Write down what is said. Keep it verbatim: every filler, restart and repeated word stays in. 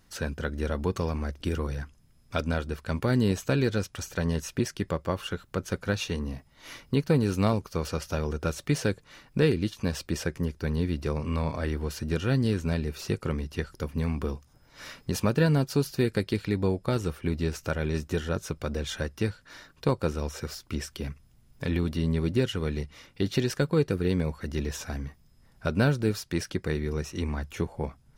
центра, где работала мать героя. Однажды в компании стали распространять списки попавших под сокращение. Никто не знал, кто составил этот список, да и лично список никто не видел, но о его содержании знали все, кроме тех, кто в нем был. Несмотря на отсутствие каких-либо указов, люди старались держаться подальше от тех, кто оказался в списке. Люди не выдерживали и через какое-то время уходили сами. Однажды в списке появилась и мать Чухо.